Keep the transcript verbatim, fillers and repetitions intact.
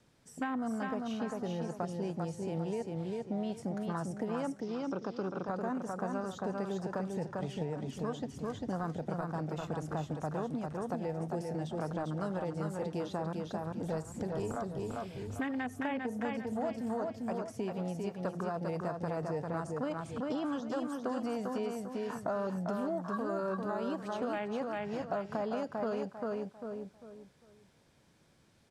Самый многочисленный за последние семь лет митинг в Москве, про который пропаганда сказала, что это люди концерт пришли слушать. Мы вам про пропаганду еще расскажем подробнее. Представляю вам гостя нашей программы номер один Сергей Жаворонков. Здравствуйте, Сергей. С нами на скайпе будет вот-вот Алексей Венедиктов, главный редактор «Радио эхо Москвы». И мы ждем в студии здесь двух, двоих человек, коллег.